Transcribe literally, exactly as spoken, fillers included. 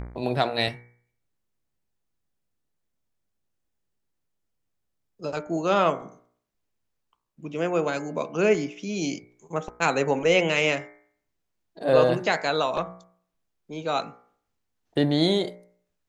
มึงทำไงแล้วกูก็กูจะไม่โวยวายกูบอกเฮ้ยพี่มาสาดใส่ผมได้ยังไงอ่ะเอเรารู้จักอกันเหรอนี่ก่อนทีนี้